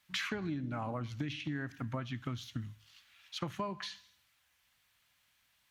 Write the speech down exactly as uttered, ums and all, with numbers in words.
trillion dollars this year if the budget goes through. So, folks,